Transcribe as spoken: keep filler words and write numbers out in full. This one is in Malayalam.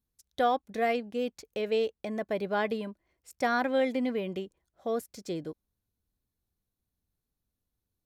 സ്റ്റോപ്പ് ഡ്രൈവ് ഗേറ്റ് എവേ എന്ന പരിപാടിയും സ്റ്റാർ വേൾഡിനു വേണ്ടി ഹോസ്റ്റ് ചെയ്തു.